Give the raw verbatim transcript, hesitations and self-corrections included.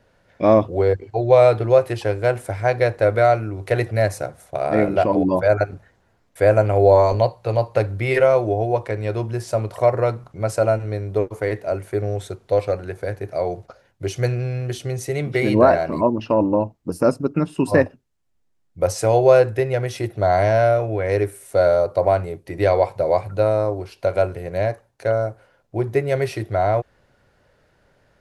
اه. وهو دلوقتي شغال في حاجة تابعة لوكالة ناسا، ايوه ما فلا شاء هو الله. فعلا فعلا هو نط نطة كبيرة. وهو كان يدوب لسه متخرج مثلا من دفعة ألفين وستاشر اللي فاتت، او مش من مش من سنين مش من بعيدة وقت، يعني. اه ما شاء الله، بس اثبت نفسه اه. سافر. بس هو الدنيا مشيت معاه وعرف آه، طبعا يبتديها واحدة واحدة واشتغل هناك، آه، والدنيا مشيت معاه.